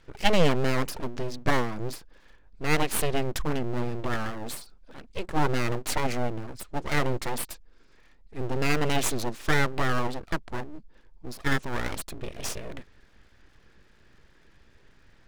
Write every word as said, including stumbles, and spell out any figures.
any amount of these bonds, not exceeding twenty million dollars, an equal amount of Treasury notes without interest, in denominations of five dollars and upward, was authorized to be issued.